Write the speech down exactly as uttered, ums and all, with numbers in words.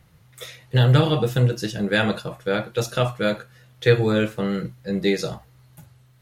In Andorra befindet sich ein Wärmekraftwerk, das Kraftwerk Teruel von Endesa.